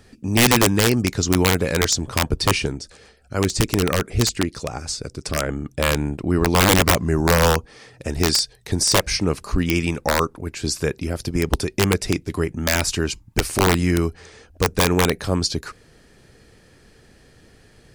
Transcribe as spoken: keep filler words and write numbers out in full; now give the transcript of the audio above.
needed a name because we wanted to enter some competitions. I was taking an art history class at the time, and we were learning about Miro and his conception of creating art, which is that you have to be able to imitate the great masters before you, but then when it comes to